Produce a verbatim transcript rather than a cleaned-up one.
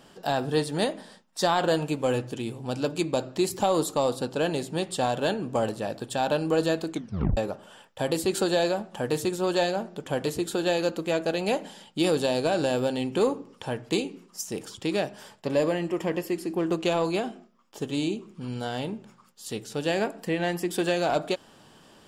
Average में चार run की बढ़ोतरी हो, मतलब कि बत्तीस था उसका औसत रन, इसमें चार रन बढ़ जाए तो चार रन बढ़ जाए तो कितना हो जाएगा, छत्तीस हो जाएगा, छत्तीस हो जाएगा तो छत्तीस हो जाएगा तो क्या करेंगे, ये हो जाएगा इलेवन इंटू थर्टी सिक्स। ठीक है, तो eleven into thirty six equal to क्या हो गया, थ्री नाइन सिक्स हो जाएगा, थ्री नाइन सिक्स हो जाएगा। अब क्या